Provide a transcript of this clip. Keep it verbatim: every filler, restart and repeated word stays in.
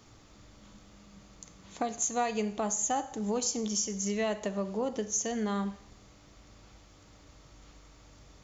фольксваген пассат восемьдесят девятого года цена